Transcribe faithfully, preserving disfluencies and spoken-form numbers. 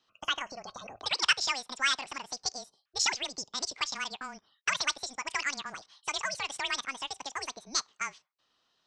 Besides those people, yeah, yeah, about the show is, and it's why I thought it was somewhat of a safe pick, is this show is really deep, and it makes you question a lot of your own, I wouldn't say life decisions, but what's going on in your own life. So there's always sort of the storyline that's on the surface, but there's always like this net of